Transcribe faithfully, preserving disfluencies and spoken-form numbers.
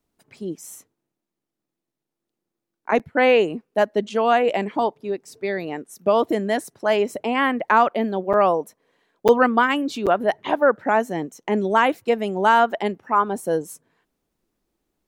of peace. I pray that the joy and hope you experience, both in this place and out in the world, will remind you of the ever-present and life-giving love and promises